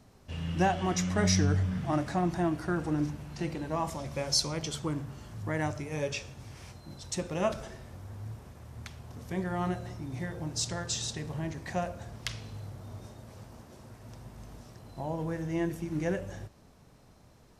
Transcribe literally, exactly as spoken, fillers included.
that much pressure on a compound curve when I'm taking it off like that, so I just went right out the edge. Just tip it up, put a finger on it, you can hear it when it starts, stay behind your cut. All the way to the end if you can get it.